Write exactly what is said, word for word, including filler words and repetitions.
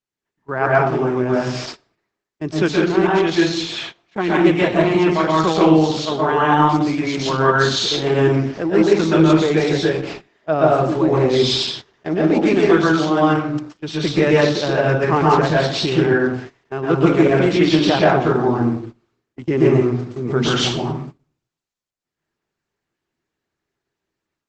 grappling with. And so tonight, just trying to get the hands of our souls around these words in at least the most basic of ways. And we'll begin in verse one, just to get uh, the context here, uh, looking at Ephesians chapter one, beginning in verse one.